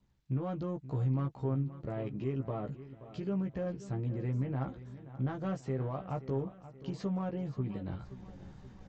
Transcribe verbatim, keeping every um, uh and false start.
ᱱᱚᱣᱟ ᱫᱚ ᱠᱳᱦᱤᱢᱟ ᱠᱷᱚᱱ ᱯᱨᱟᱭ ᱜᱮᱞ ᱵᱟᱨ ᱠᱤᱞᱳᱢᱤᱴᱟᱨ ᱥᱟᱹᱜᱤᱧ ᱨᱮ ᱢᱮᱱᱟᱜ ᱱᱟᱜᱟ ᱥᱮᱨᱣᱟ ᱟᱛᱳ ᱠᱤᱥᱟᱢᱟ ᱨᱮ ᱦᱩᱭ ᱞᱮᱱᱟ ᱾